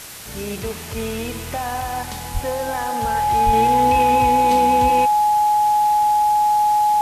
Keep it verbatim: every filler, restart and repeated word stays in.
Hidup kita selama ini